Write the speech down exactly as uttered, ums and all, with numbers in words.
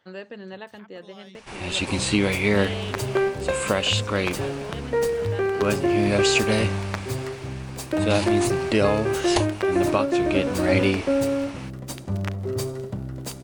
Dependiendo de la cantidad de gente que As you can see right here, it's a fresh scrape. It wasn't here yesterday. So that means the dills and the bucks are getting ready.